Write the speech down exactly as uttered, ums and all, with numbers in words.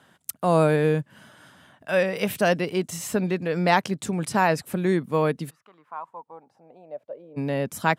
Og øh, øh, efter et, et sådan lidt mærkeligt tumultarisk forløb, hvor de forskellige fagforbund sådan en efter en øh, trak